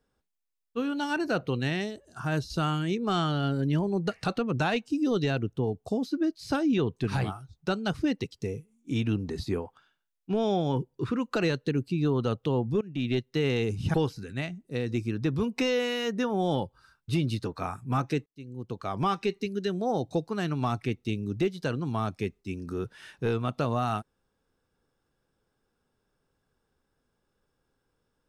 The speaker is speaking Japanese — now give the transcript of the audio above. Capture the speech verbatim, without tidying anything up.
そういう流れだとね、林さん、今、日本のだ、例えば大企業であると、コース別採用っていうのがだんだん増えてきているんですよ。もう、古くからやってる企業だと、分離入れて、ひゃくコースでね、えー、できる。で、文系でも、人事とか、マーケティングとか、マーケティングでも、国内のマーケティング、デジタルのマーケティング、または、